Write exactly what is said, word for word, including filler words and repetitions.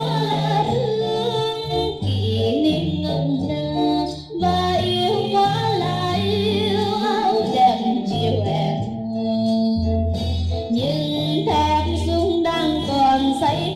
kỷ niệm ngậm ngà và yêu quá là yêu áo đẹp chiều em. Nhưng thác súng đang còn say